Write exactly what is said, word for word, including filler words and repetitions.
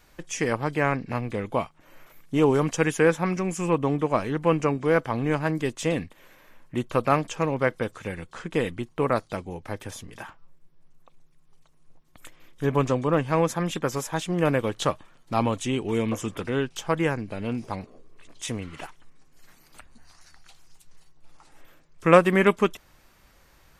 채취해 확인한 결과 이 오염처리소의 삼중수소 농도가 일본 정부의 방류 한계치인 리터당 천오백 베크렐을 크게 밑돌았다고 밝혔습니다. 일본 정부는 향후 삼십에서 사십 년에 걸쳐 나머지 오염수들을 처리한다는 방침입니다. 블라디미르 푸틴